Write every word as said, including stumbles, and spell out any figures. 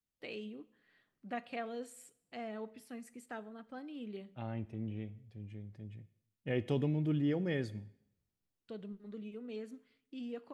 sorteio daquelas é, opções que estavam na planilha. Ah, entendi, entendi, entendi. E aí todo mundo lia o mesmo. Todo mundo lia o mesmo e ia